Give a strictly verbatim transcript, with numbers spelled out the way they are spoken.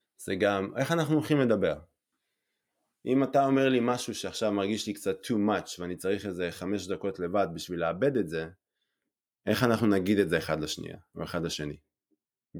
זה גם איך אנחנו הולכים לדבר. אם אתה אומר לי משהו שעכשיו מרגיש לי קצת too much, ואני צריך איזה חמש דקות לבד בשביל לאבד את זה, איך אנחנו נגיד את זה אחד לשנייה, או אחד לשני,